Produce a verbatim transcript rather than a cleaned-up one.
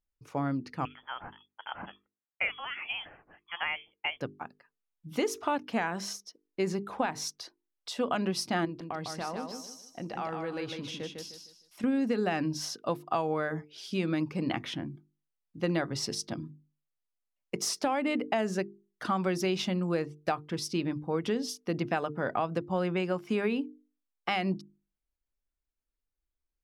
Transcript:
Informed comment. This podcast is a quest to understand ourselves and our relationships through the lens of our human connection, the nervous system. It started as a conversation with Doctor Stephen Porges, the developer of the polyvagal theory, and